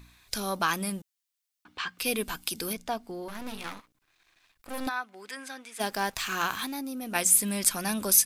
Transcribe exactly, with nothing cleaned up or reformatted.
더 많은 박해를 받기도 했다고 하네요. 그러나 모든 선지자가 다 하나님의 말씀을 전한 것은